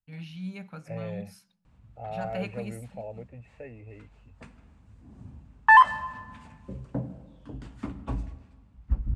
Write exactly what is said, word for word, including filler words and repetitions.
energia com as É. mãos. Já até Ah, já ouvi reconheci. falar muito disso aí, reiki.